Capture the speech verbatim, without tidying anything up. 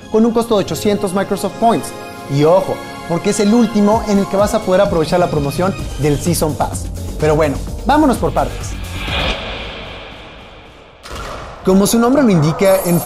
con un costo de ochocientos Microsoft Points. Y ojo, porque es el último en el que vas a poder aprovechar la promoción del Season Pass. Pero bueno, vámonos por partes. Como su nombre lo indica, en